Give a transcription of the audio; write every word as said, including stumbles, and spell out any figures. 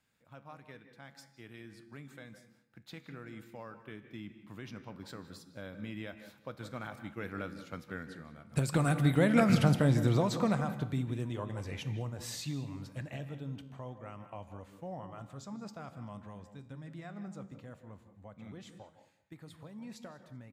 Hypothecated tax, it is ring-fenced particularly for the, the provision of public service uh, media, but there's going to have to be greater levels of transparency around that. There's going to have to be greater levels of transparency. There's also going to have to be within the organisation, one assumes, an evident programme of reform. And for some of the staff in Montrose, th there may be elements of be careful of what you mm. wish for. Because when you start to make